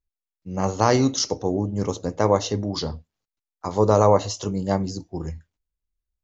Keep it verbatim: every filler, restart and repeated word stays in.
"Nazajutrz po południu rozpętała się burza, a woda lała się strumieniami z góry."